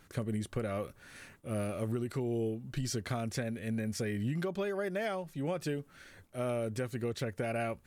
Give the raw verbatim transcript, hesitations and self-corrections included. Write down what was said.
companies put out uh, a really cool piece of content and then say, you can go play it right now if you want to. Uh, definitely go check that out.